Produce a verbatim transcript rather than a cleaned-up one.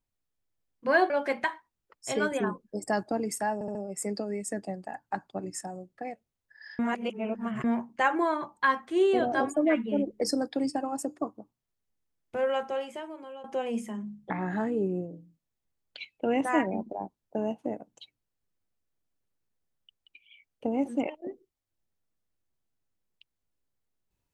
Bueno, lo que está, él lo Sí, sí, diablo. está actualizado, es ciento diez setenta actualizado, pero, Más dinero, más. ¿Estamos aquí o pero estamos eso lo, en ayer? actual- eso lo actualizaron hace poco. Pero lo actualizan o no lo actualizan. Ay, te voy a hacer Está bien. otra, te voy a hacer otra, te voy a hacer,